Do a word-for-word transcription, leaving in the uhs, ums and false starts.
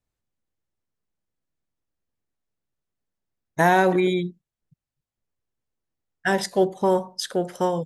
Ah oui, ah, je comprends, je comprends.